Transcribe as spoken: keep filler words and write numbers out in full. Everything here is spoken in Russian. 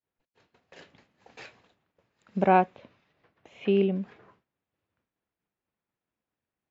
брат фильм